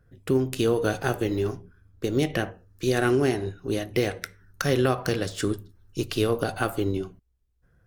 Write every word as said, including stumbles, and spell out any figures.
tung Kyoga Avenue pi mita pyera angwen wi adek ka ilok ki lacuc i Kyoga Avenue.